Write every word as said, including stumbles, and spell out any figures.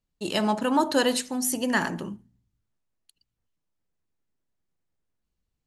É uma promotora de consignado.